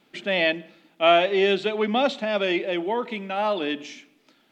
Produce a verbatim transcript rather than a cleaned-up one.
understand uh, is that we must have a, a working knowledge